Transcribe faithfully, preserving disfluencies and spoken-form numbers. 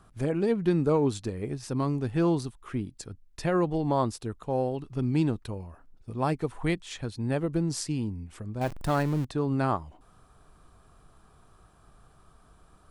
There lived in those days among the hills of Crete a terrible monster called the Minotaur, the like of which has never been seen from that time until now.